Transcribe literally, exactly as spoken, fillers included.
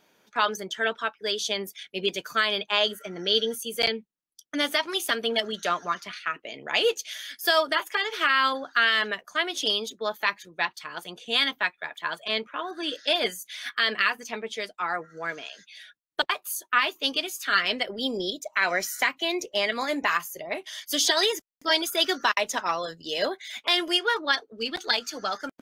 problems in turtle populations, maybe a decline in eggs in the mating season. And that's definitely something that we don't want to happen, right? So that's kind of how um, climate change will affect reptiles and can affect reptiles, and probably is um, as the temperatures are warming. But I think it is time that we meet our second animal ambassador. So Shelly is going to say goodbye to all of you, and we would what we would like to welcome